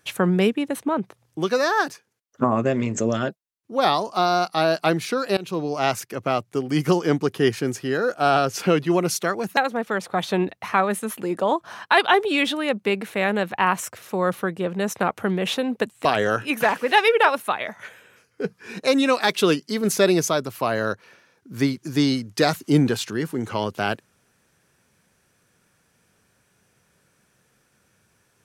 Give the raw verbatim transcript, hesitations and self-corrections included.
for maybe this month. Look at that. Oh, that means a lot. Well, uh, I, I'm sure Angela will ask about the legal implications here. Uh, so do you want to start with that? That was my first question. How is this legal? I'm, I'm usually a big fan of ask for forgiveness, not permission. But fire. Exactly. That, maybe not with fire. And, you know, actually, even setting aside the fire, the the death industry, if we can call it that,